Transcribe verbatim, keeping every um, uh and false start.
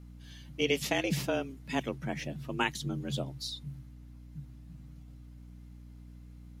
Needed fairly firm pedal pressure for maximum results.